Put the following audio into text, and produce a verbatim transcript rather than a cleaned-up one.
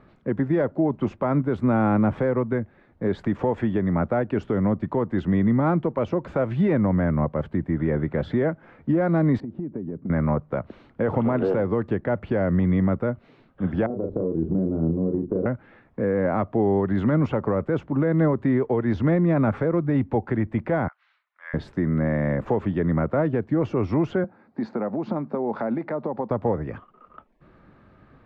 Επειδή ακούω τους πάντες να αναφέρονται ε, στη Φόφη Γεννηματά και στο ενωτικό της μήνυμα, αν το Πασόκ θα βγει ενωμένο από αυτή τη διαδικασία ή αν ανησυχείτε για την ενότητα. Έχω μάλιστα εδώ και κάποια μηνύματα, διάβασα ορισμένα νωρίτερα, ε, από ορισμένους ακροατές που λένε ότι ορισμένοι αναφέρονται υποκριτικά ε, στην ε, Φόφη Γεννηματά, γιατί όσο ζούσε τις τραβούσαν το χαλί κάτω από τα πόδια.